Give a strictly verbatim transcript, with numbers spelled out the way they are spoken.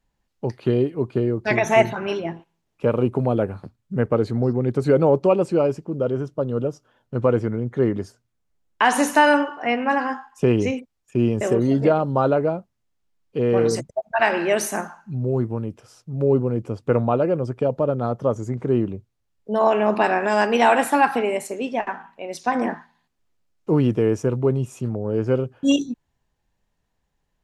Ok, ok, ok, Una casa de ok. familia. Qué rico Málaga. Me pareció muy bonita ciudad. No, todas las ciudades secundarias españolas me parecieron increíbles. ¿Has estado en Málaga? Sí, Sí, sí, en ¿te gusta? Sevilla, Málaga, Bueno, eh, se es maravillosa. muy bonitas, muy bonitas. Pero Málaga no se queda para nada atrás, es increíble. No, no, para nada. Mira, ahora está la Feria de Sevilla, en España. Uy, debe ser buenísimo, debe ser. Y